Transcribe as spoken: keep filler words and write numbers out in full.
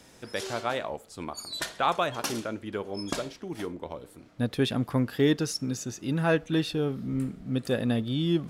eine Bäckerei aufzumachen. Dabei hat ihm dann wiederum sein Studium geholfen. Natürlich am konkretesten ist das Inhaltliche mit der Energie,